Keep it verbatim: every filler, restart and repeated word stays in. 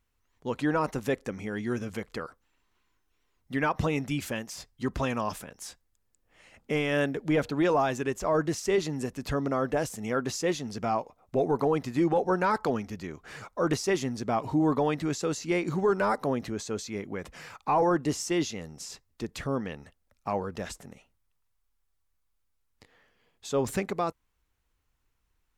Look, you're not the victim here. You're the victor. You're not playing defense. You're playing offense. And we have to realize that it's our decisions that determine our destiny, our decisions about what we're going to do, what we're not going to do, our decisions about who we're going to associate, who we're not going to associate with. Our decisions determine our destiny. So think about